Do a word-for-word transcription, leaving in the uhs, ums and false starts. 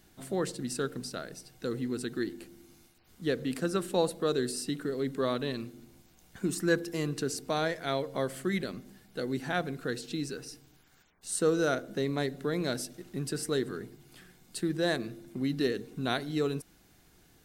forced to be circumcised, though he was a Greek. Yet because of false brothers secretly brought in, who slipped in to spy out our freedom that we have in Christ Jesus, so that they might bring us into slavery, to them we did not yield in